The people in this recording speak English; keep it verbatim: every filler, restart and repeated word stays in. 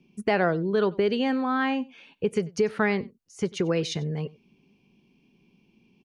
that are little bitty and lie, it's a different situation. They,